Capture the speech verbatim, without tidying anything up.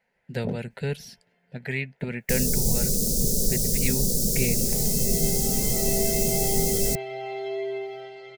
The workers agreed to return to work with few gains.